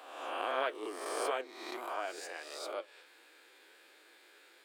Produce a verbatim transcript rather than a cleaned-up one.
Uh, I understand. But